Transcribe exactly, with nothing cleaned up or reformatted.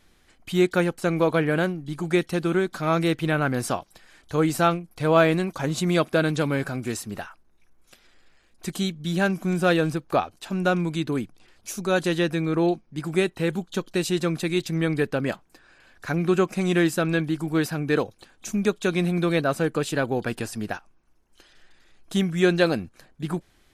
비핵화 협상과 관련한 미국의 태도를 강하게 비난하면서 더 이상 대화에는 관심이 없다는 점을 강조했습니다. 특히 미한 군사연습과 첨단 무기 도입, 추가 제재 등으로 미국의 대북 적대시 정책이 증명됐다며 강도적 행위를 일삼는 미국을 상대로 충격적인 행동에 나설 것이라고 밝혔습니다. 김 위원장은 미국